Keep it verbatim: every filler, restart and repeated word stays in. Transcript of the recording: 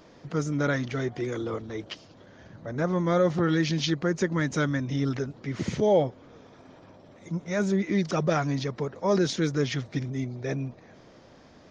the person that I enjoy being alone. Like, whenever I'm out of a relationship, I take my time and heal it before. As we but all the stress that you've been in, then